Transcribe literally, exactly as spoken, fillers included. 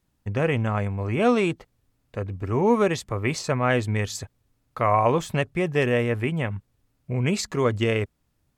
darinājumu lielīt, tad brūveris pavisam aizmirsa, kā alus nepiederēja viņam un izskroģēja